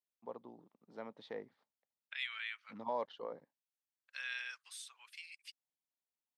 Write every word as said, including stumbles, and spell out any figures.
برضه زي ما أنت شايف. أيوه، أيوه فاهمك. انهار شوية. آآ بُص، هو في في